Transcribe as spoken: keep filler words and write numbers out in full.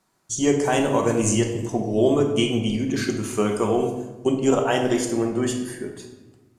hier keine organisierten Pogrome gegen die jüdische Bevölkerung und ihre Einrichtungen durchgeführt.